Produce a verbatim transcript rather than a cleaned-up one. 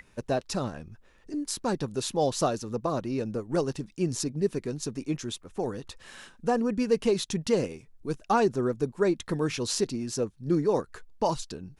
At that time, in spite of the small size of the body and the relative insignificance of the interest before it, than would be the case today with either of the great commercial cities of New York, Boston,